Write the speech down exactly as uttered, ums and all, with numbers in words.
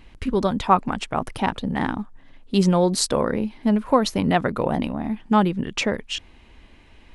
People don't talk much about the captain now. He's an old story, and of course they never go anywhere, not even to church.